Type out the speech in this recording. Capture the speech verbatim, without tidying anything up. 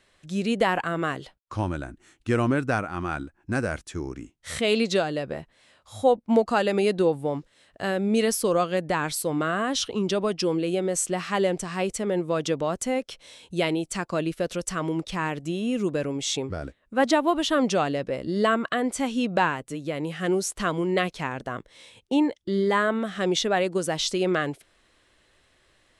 گیری در عمل. کاملا. گرامر در عمل، نه در تئوری. خیلی جالبه. خب مکالمه دوم میره سراغ درس و مشق. اینجا با جمله مثل هل انتهیت من واجباتک، یعنی تکالیفت رو تموم کردی، روبرو میشیم. بله. و جوابش هم جالبه، لم انتهی بعد، یعنی هنوز تموم نکردم. این لم همیشه برای گذشته منفی